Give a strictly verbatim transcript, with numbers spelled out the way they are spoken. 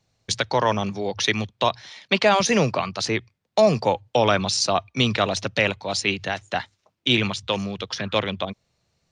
koronan vuoksi, mutta mikä on sinun kantasi? Onko olemassa minkälaista pelkoa siitä, että ilmastonmuutoksen torjuntaan